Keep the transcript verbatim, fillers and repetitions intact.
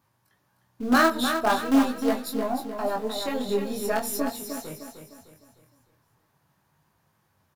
Marge part immédiatement à la recherche de Lisa sans succès.